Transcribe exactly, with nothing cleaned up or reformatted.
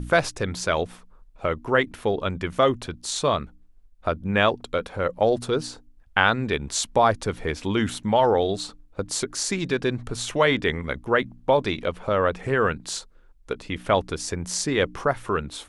Fest himself, her grateful and devoted son, had knelt at her altars, and, in spite of his loose morals, had succeeded in persuading the great body of her adherents that he felt a sincere preference